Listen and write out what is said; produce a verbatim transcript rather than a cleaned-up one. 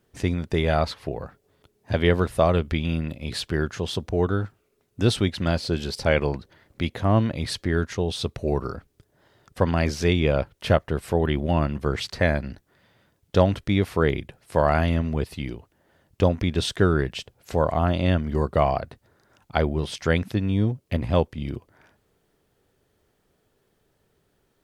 thing that they ask for. Have you ever thought of being a spiritual supporter? This week's message is titled, Become a Spiritual Supporter. From Isaiah chapter forty-one, verse ten. Don't be afraid, for I am with you. Don't be discouraged, for I am your God. I will strengthen you and help you.